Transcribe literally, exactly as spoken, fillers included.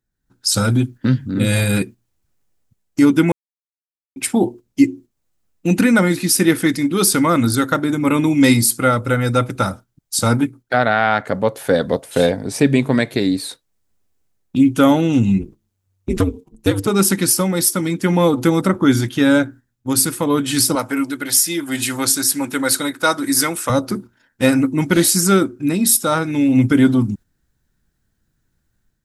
sabe? Uhum. É, eu demorei, tipo, e- um treinamento que seria feito em duas semanas, eu acabei demorando um mês pra, pra me adaptar, sabe? Caraca, boto fé, boto fé. Eu sei bem como é que é isso. Então, então teve toda essa questão, mas também tem uma, tem outra coisa, que é, você falou de, sei lá, período depressivo e de você se manter mais conectado, isso é um fato. É, n- não precisa nem estar num, num período